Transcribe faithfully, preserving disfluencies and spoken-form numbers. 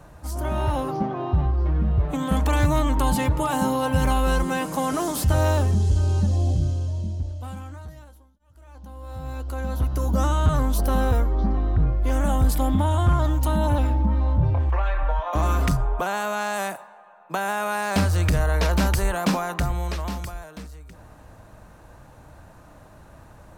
Y me pregunto si puedo volver a verme con usted. Para nadie es un secreto, bebé, que yo soy tu gangster y él es tu amante. Ay, bebé, bebé, si quieres que te tire, pues dame un nombre.